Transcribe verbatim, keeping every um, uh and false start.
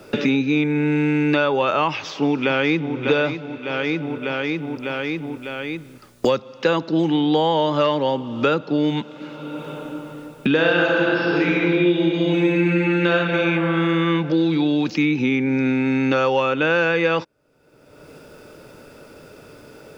وأحصوا العدة واتقوا الله ربكم لا تخرجوهن من بيوتهن ولا يخرجن